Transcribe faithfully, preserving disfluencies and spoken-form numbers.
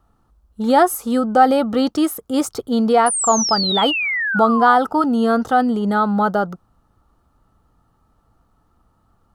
यस युद्धले British east India कम्पनीलाई बङ्गालको नियन्त्रण लिन मद्दत